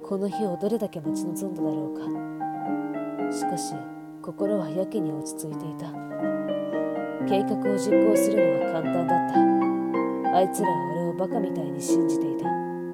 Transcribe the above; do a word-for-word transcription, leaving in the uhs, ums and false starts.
この日をどれだけ待ち望んだだろうか。しかし心はやけに落ち着いていた。計画を実行するのは簡単だった。あいつらは俺をバカみたいに信じていた。